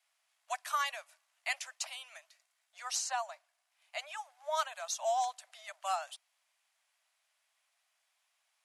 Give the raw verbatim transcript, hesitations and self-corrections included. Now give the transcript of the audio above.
what kind of entertainment you're selling. And you wanted us all to be abuzz.